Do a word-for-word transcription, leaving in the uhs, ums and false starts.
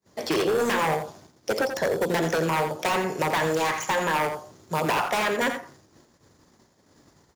chuyển màu cái thuốc thử của mình từ màu cam màu vàng nhạt sang màu màu đỏ cam á.